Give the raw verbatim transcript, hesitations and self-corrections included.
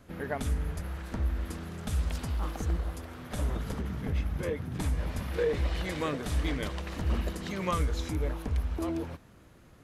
Here it comes. Awesome. Fish, big female, big, humongous female, humongous female.